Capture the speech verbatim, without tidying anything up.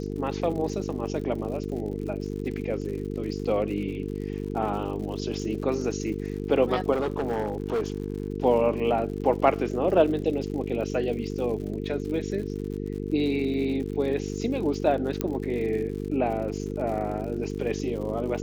más famosas o más aclamadas, como las típicas de Toy Story, uh, Monsters incorporated, cosas así, pero me acuerdo como pues por la por partes, ¿no? Realmente no es como que las haya visto muchas veces y pues sí me gusta, no es como que las uh, desprecie o algo así.